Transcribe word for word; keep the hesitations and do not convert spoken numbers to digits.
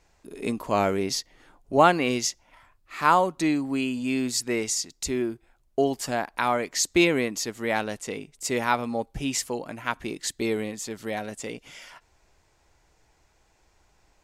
inquiries. One is, how do we use this to alter our experience of reality, to have a more peaceful and happy experience of reality?